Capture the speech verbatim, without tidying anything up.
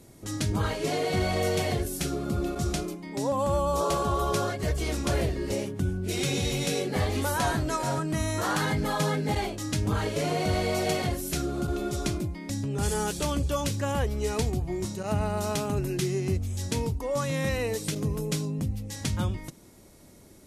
Mwa Yesu oh tetimwele inalisa manone manone mwa Yesu ngana tontonkanya ubutale uko Yesu